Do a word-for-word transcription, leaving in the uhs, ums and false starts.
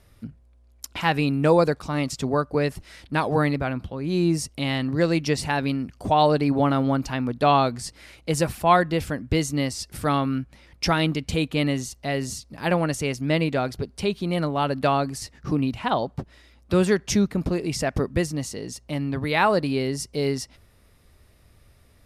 having no other clients to work with, not worrying about employees, and really just having quality one-on-one time with dogs is a far different business from trying to take in as, as I don't want to say as many dogs, but taking in a lot of dogs who need help. Those are two completely separate businesses. And the reality is, is